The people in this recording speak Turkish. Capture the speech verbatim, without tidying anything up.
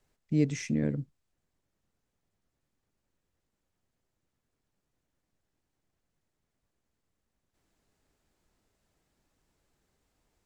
diye düşünüyorum.